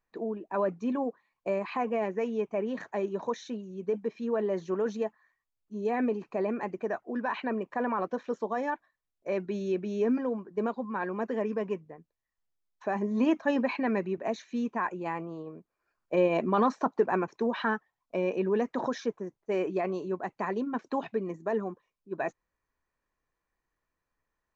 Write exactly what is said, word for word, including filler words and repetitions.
تقول اودي له حاجه زي تاريخ يخش يدب فيه، ولا الجيولوجيا يعمل كلام قد كده. قول بقى احنا بنتكلم على طفل صغير بي بيملوا دماغه بمعلومات غريبه جدا. فليه طيب احنا ما بيبقاش فيه يعني منصه بتبقى مفتوحه الولاد تخش يعني يبقى التعليم مفتوح بالنسبه لهم، يبقى